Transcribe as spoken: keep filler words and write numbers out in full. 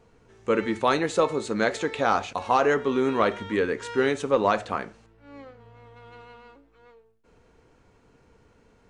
But if you find yourself with some extra cash, a hot air balloon ride could be the experience of a lifetime.